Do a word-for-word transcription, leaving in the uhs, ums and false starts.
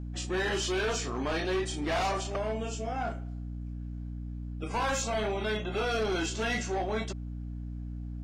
experience this or may need some guidance along this line. The first thing we need to do is teach what we